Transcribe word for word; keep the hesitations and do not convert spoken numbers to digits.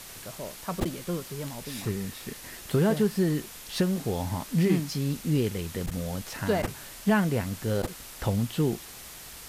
时候，他不是也都有这些毛病吗？是是，主要就是生活哈、哦、日积月累的摩擦，对、嗯，让两个同住